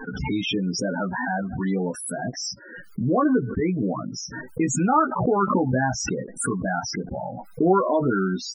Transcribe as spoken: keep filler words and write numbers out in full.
adaptations that have had real effects. One of the big ones is not Kuroko Basket for basketball or others